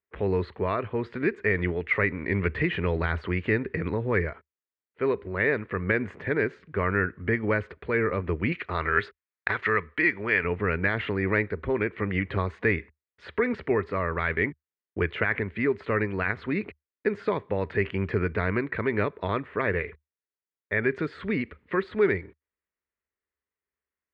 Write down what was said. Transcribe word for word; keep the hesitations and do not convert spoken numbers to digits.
Polo Squad hosted its annual Triton Invitational last weekend in La Jolla. Philip Land from men's tennis garnered Big West Player of the Week honors after a big win over a nationally ranked opponent from Utah State. Spring sports are arriving, with track and field starting last week and softball taking to the diamond coming up on Friday. And it's a sweep for swimming.